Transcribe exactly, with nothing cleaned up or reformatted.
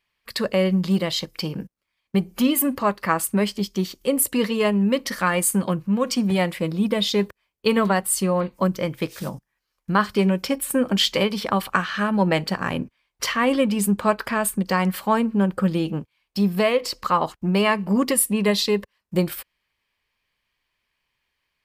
aktuellen Leadership-Themen. Mit diesem Podcast möchte ich dich inspirieren, mitreißen und motivieren für Leadership, Innovation und Entwicklung. Mach dir Notizen und stell dich auf Aha-Momente ein. Teile diesen Podcast mit deinen Freunden und Kollegen. Die Welt braucht mehr gutes Leadership, den